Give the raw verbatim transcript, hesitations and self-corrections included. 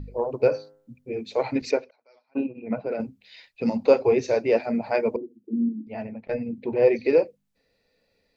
الحوار ده بصراحة نفسي أفتح بقى محل مثلًا في منطقة كويسة، دي أهم حاجة برضه يكون يعني مكان تجاري كده.